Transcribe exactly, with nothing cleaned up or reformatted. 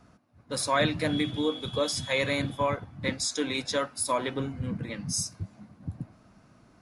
The soil can be poor because high rainfall tends to leach out soluble nutrients.